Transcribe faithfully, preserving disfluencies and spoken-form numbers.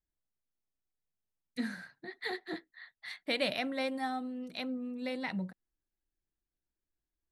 Thế để em lên um, em lên lại một